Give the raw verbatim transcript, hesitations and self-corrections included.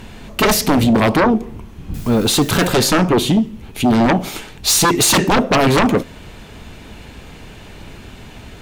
Qu'est-ce qu'un vibrato? euh, C'est très très simple aussi, finalement. C'est cette note, par exemple,